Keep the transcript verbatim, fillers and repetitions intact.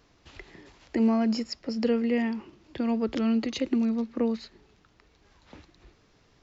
ты молодец поздравляю ты робот должен отвечать на мои вопросы